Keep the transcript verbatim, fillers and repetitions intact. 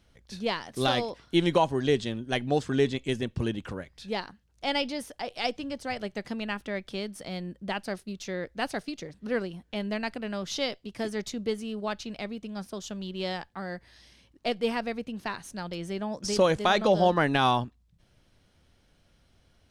Yeah. Like, so, even go off religion, like most religion isn't politically correct. Yeah. And I just, I, I think it's right. Like, they're coming after our kids, and that's our future. That's our future, literally. And they're not going to know shit because they're too busy watching everything on social media, or if they have everything fast nowadays. They don't. They, so if they don't I go home the, right now,